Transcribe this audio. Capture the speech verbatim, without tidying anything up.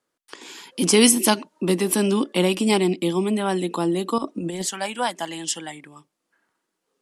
Etxebizitzak betetzen du eraikinaren hego-mendebaldeko aldeko behe solairua eta lehen solairua.